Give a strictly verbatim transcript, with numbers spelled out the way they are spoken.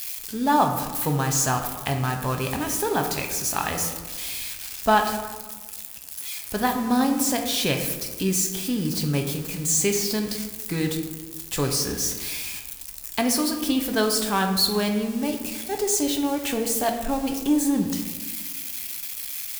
love for myself and my body, and I still love to exercise. But, but that mindset shift is key to making consistent, good choices. And it's also key for those times when you make a decision or a choice that probably isn't